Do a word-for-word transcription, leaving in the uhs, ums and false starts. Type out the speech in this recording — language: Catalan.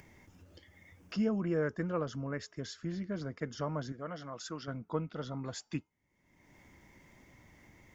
Qui hauria d'atendre les molèsties físiques d'aquests homes i dones en els seus encontres amb les TIC?